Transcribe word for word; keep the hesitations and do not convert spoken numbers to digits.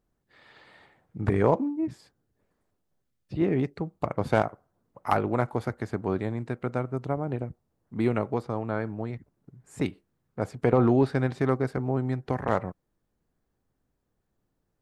De ovnis, sí he visto un par. O sea, algunas cosas que se podrían interpretar de otra manera. Vi una cosa una vez muy... Sí, así, pero luz en el cielo que hace movimientos raros.